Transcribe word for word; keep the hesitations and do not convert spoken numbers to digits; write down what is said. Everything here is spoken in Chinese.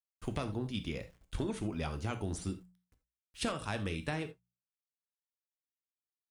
除办公地点同属两家公司。上海美呆